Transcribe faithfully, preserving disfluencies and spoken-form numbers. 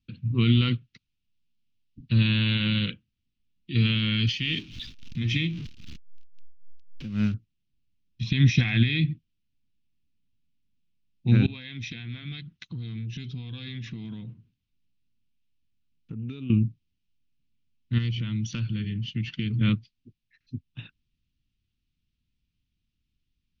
بقول لك آه آه شيء ماشي تمام. بتمشي عليه حلو. وهو يمشي أمامك، ولو مشيت وراه يمشي وراه. الظل. ماشي يا عم، سهلة دي مش مشكلة. يلا.